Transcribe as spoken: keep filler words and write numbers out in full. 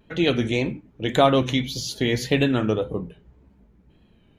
For the majority of the game, Ricardo keeps his face hidden under a hood.